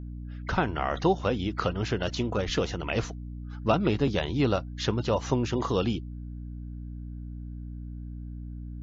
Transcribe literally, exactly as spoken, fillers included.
看哪儿都怀疑可能是那精怪设下的埋伏，完美的演绎了什么叫风声鹤唳。